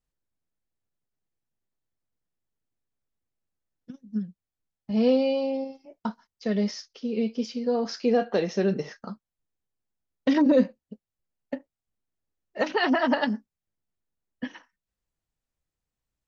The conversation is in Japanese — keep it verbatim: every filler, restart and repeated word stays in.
うんうん。ええ、あ、じゃあレスキ、歴史がお好きだったりするんですか？